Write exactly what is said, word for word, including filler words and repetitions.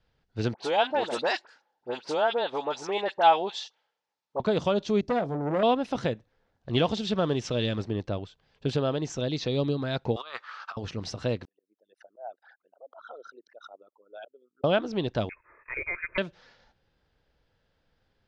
וזה מצוין, הוא צודק. זה מצוין, והוא מזמין את הארוש. אוקיי, יכול להיות שהוא איתה, אבל הוא לא מפחד. אני לא חושב שמאמן ישראלי היה מזמין את הארוש. אני חושב שמאמן ישראלי שהיום יום היה קורה, הארוש לא משחק, ולמה בכר החליט ככה והכל, לא היה מזמין את הארוש.